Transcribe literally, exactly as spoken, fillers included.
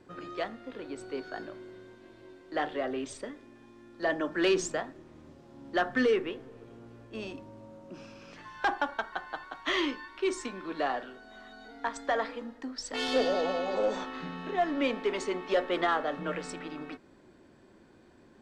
Brillante rey Estéfano, la realeza, la nobleza, la plebe y... ¡Qué singular! Hasta la gentuza. Oh, realmente me sentía apenada al no recibir invitación.